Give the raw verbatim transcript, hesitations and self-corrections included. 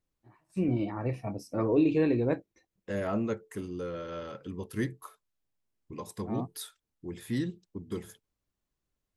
انا حاسس اني عارفها، بس قول لي كده الاجابات. آه عندك ال- البطريق اه. والاخطبوط والفيل والدولفين.